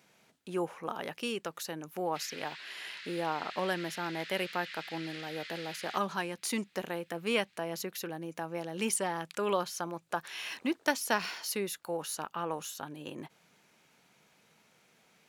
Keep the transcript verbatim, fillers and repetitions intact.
juhlaa ja kiitoksen vuosia ja olemme saaneet eri paikkakunnilla jo tällaisia alhaajat synttereitä viettää ja syksyllä niitä on vielä lisää tulossa, mutta nyt tässä syyskuussa alussa niin